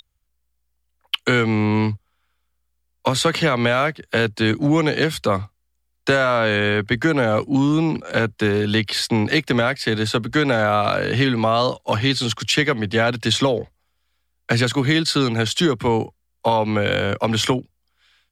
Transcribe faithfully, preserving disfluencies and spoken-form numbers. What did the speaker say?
Øhm, og så kan jeg mærke, at øh, ugerne efter, der øh, begynder jeg, uden at øh, lægge sådan ægte mærke til det, så begynder jeg øh, helt meget at hele tiden skulle tjekke, om mit hjerte det slår. Altså, jeg skulle hele tiden have styr på, om, øh, om det slog.